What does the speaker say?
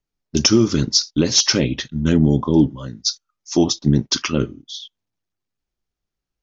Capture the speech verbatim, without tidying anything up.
The two events, less trade and no more gold mines, forced the mint to close.